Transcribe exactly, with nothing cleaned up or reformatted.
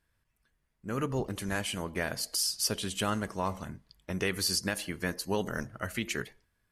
Notable international guests such as John McLaughlin and Davis's nephew Vince Wilburn are featured.